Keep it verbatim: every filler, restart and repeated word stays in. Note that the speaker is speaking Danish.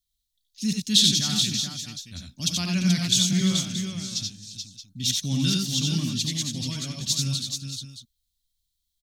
Det, det synes jeg er fedt. Også bare det der, man kan styre. Vi skruer ned zonerne, vi skal ikke skrue højt op et sted.